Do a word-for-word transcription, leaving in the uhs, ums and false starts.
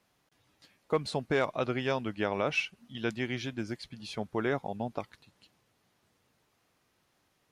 Comme son père Adrien de Gerlache, il a dirigé des expéditions polaires en Antarctique.